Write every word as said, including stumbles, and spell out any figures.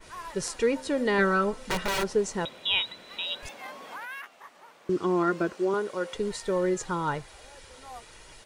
The streets are narrow, the houses have are but one or two stories high.